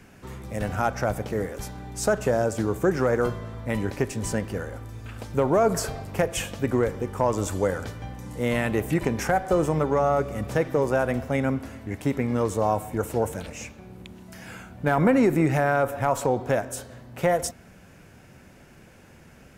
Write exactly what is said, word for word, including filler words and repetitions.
and in hot traffic areas, such as your refrigerator and your kitchen sink area. The rugs catch the grit that causes wear. And if you can trap those on the rug and take those out and clean them, you're keeping those off your floor finish. Now, many of you have household pets, cats,